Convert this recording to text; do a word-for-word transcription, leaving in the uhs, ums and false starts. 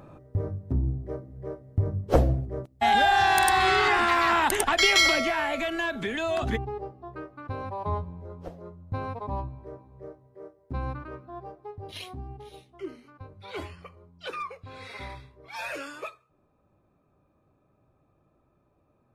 अभी मजा आएगा ना भिड़ो।